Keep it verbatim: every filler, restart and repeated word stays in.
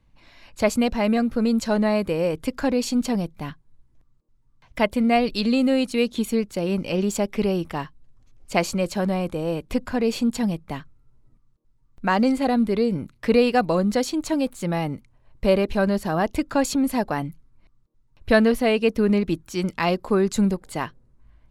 자신의 발명품인 전화에 대해 특허를 신청했다. 같은 날 일리노이주의 기술자인 엘리샤 그레이가 자신의 전화에 대해 특허를 신청했다. 많은 사람들은 그레이가 먼저 신청했지만 벨의 변호사와 특허 심사관, 변호사에게 돈을 빚진 알코올 중독자,